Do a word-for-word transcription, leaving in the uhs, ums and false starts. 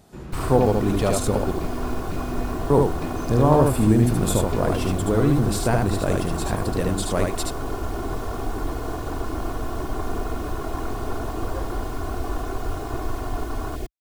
Probably just got them. Well, there are a few infamous operations where even established agents have to demonstrate